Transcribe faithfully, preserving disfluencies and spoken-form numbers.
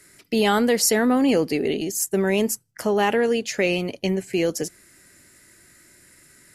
Beyond their ceremonial duties, the Marines collaterally train in the field as